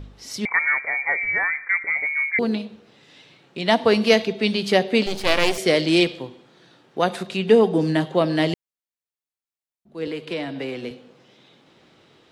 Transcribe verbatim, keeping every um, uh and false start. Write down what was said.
Inapoingia kipindi cha pili cha rais aliyepo, watu kidogo mnakuwa mnali kuelekea mbele.